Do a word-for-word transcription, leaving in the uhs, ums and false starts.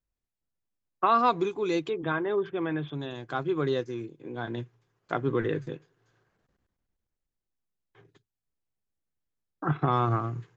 हाँ हाँ बिल्कुल, एक एक गाने उसके मैंने सुने हैं, काफी बढ़िया थे गाने, काफी बढ़िया थे। हाँ हाँ।